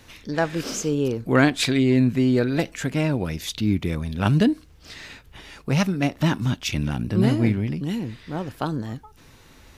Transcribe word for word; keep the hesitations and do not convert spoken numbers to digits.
Lovely to see you. We're actually in the Electric Airwave studio in London. We haven't met that much in London, no, have we, really? No, rather fun, though.